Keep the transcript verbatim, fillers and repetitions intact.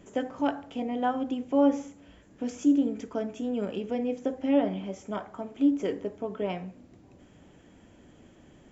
The court can allow divorce proceeding to continue even if the parent has not completed the programme.